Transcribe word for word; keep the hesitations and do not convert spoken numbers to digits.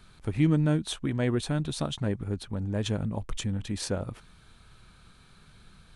For human notes, we may return to such neighbourhoods when leisure and opportunity serve.